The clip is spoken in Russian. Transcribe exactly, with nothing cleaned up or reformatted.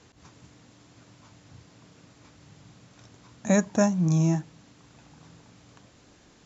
это не